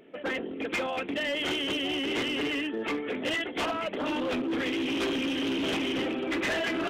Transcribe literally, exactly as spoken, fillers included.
Friend of your days, it was all free.